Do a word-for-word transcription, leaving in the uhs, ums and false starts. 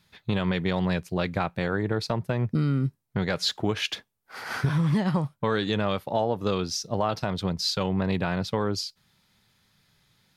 you know, maybe only its leg got buried or something. Mm. Maybe it got squished. Oh, no. Or, you know, if all of those, a lot of times when so many dinosaurs